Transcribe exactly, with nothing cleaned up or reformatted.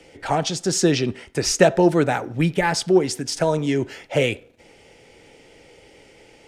conscious decision to step over that weak ass voice that's telling you, hey,